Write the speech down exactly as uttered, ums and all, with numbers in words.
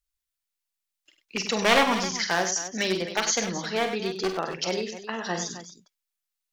Il tombe alors en disgrâce, mais il est partiellement réhabilité par le calife al-Rashid.